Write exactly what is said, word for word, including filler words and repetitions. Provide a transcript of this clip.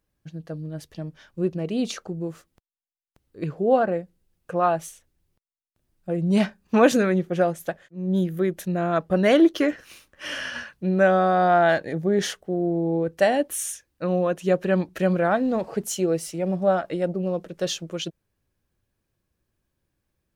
Там у нас прям вид на річку був, і гори, клас. Ой, ні, можна мені, пожалуйста, мій вид на панельки, на вишку ТЕЦ. От, я прям, прям реально хотілося. Я могла, я думала про те, що, боже,